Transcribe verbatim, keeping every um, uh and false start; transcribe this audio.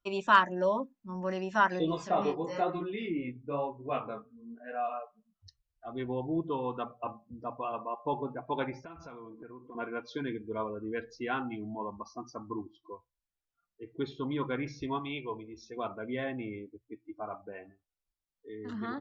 Devi farlo? Non volevi farlo Sono stato inizialmente? portato lì, do- guarda, mh, era- avevo avuto da, a, da- a poco- a poca distanza, avevo interrotto una relazione che durava da diversi anni in un modo abbastanza brusco. E questo mio carissimo amico mi disse: Guarda, vieni perché ti farà bene. E devo